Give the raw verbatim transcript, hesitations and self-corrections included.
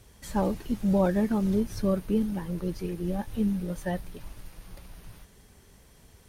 To the south it bordered on the Sorbian language area in Lusatia.